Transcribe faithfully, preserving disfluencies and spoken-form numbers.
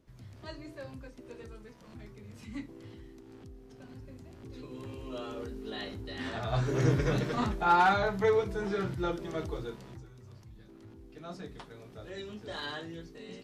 ¿Has visto un cosito de Bob Esponja que dice? ¿Cómo se dice? Two hours later. Ah, pregúntense la última cosa entonces. Que no sé qué preguntar. Preguntar, yo sé.